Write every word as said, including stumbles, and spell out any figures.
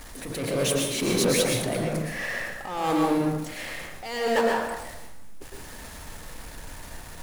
particular species or something. Um, and